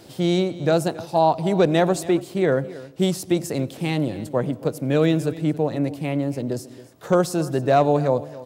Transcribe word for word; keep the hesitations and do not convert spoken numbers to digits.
He doesn't haul, he would never speak here. He speaks in canyons, where he puts millions of people in the canyons and just curses the devil. He'll